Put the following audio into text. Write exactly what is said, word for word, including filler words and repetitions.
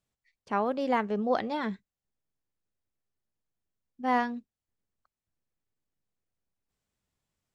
Cháu đi làm về muộn nhá. Vâng.